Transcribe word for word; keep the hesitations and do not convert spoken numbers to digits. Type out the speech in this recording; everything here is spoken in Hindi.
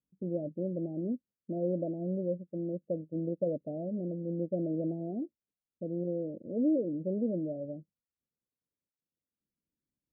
सीख जाती है बनानी। मैं ये बनाऊंगी जैसे तुमने इसका बूंदी का बताया, मैंने बूंदी का नहीं बनाया है, पर ये ये भी जल्दी बन जाएगा।